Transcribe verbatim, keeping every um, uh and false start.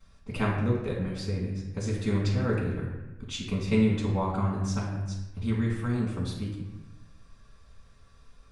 The Count looked at Mercedes as if to interrogate her, but she continued to walk on in silence, and he refrained from speaking.